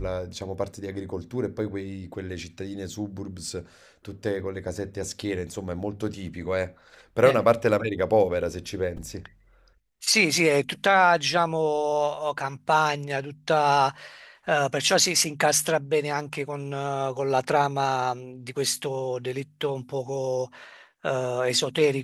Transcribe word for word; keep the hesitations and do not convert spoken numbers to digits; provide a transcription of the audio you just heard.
la, diciamo, parte di agricoltura e poi quei- quelle cittadine suburbs, tutte con le casette a schiera, insomma, è molto tipico, eh. Però è una Eh, parte dell'America povera, se ci pensi. Sì, sì, è tutta, diciamo, campagna, tutta, eh, perciò si, si incastra bene anche con, eh, con la trama mh, di questo delitto un poco eh, esoterico